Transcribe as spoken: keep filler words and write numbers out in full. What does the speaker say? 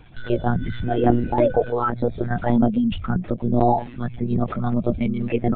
下山市内や運動高校はちょっと中山元気監督の、まあ、次の熊本戦に向けての